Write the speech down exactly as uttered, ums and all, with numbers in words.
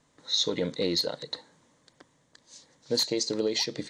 sodium azide. In this case, the relationship, if